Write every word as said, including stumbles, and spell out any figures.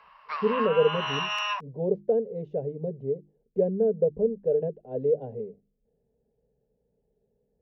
श्रीनगरमधील गोरस्तान ए शाहीमध्ये त्यांना दफन करण्यात आले आहे.